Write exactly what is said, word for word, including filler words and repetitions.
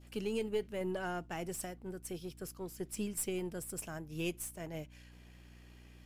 gelingen wird, wenn äh, beide Seiten tatsächlich das große Ziel sehen, dass das Land jetzt eine